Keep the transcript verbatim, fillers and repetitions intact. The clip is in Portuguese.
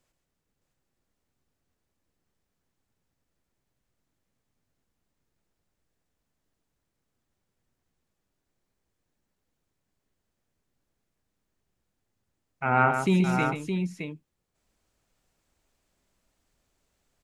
Ah, sim, sim, sim, sim.